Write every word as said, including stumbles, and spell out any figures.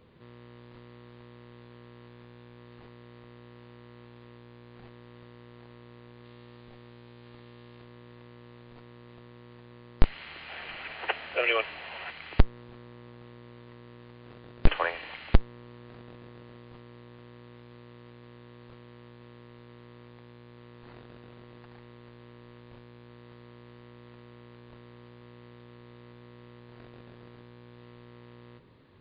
seventy-one. twenty.